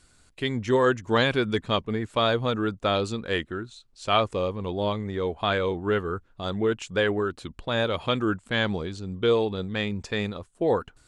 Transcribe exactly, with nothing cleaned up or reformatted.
King George granted the company five hundred thousand acres south of and along the Ohio River, on which they were to plant a hundred families and build and maintain a fort.